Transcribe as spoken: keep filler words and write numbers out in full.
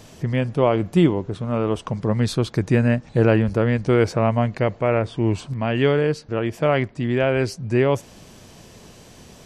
Cimiento activo, que es uno de los compromisos que tiene el Ayuntamiento de Salamanca para sus mayores, realizar actividades de ocio.